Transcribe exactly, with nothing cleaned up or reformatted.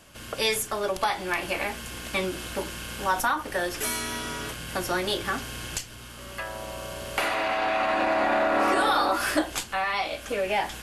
is a little button right here, and lots off it goes. That's really neat, huh? Cool! Alright, here we go.